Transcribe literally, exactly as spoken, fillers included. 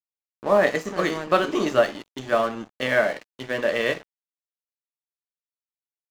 Why? As in, okay, but the thing is like, if you're on air, right? If you're in the air,